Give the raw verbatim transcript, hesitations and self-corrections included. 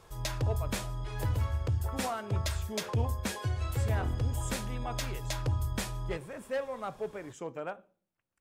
Όπατα. Του ανιψιού του σε αυτούς τους εγκληματίες. Και δεν θέλω να πω περισσότερα,